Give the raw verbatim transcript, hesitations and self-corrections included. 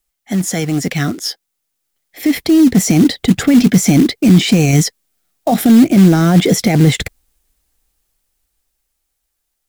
and savings accounts, fifteen percent to twenty percent in shares, often in large established